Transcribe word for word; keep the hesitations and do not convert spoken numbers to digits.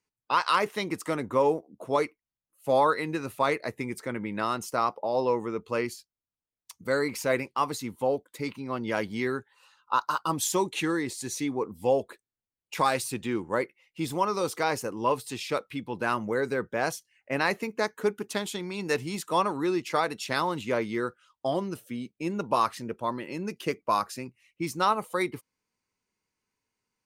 I, I think it's going to go quite far into the fight. I think it's going to be nonstop all over the place. Very exciting. Obviously, Volk taking on Yair. I, I, I'm so curious to see what Volk tries to do, right? He's one of those guys that loves to shut people down where they're best. And I think that could potentially mean that he's going to really try to challenge Yair on the feet, in the boxing department, in the kickboxing. He's not afraid to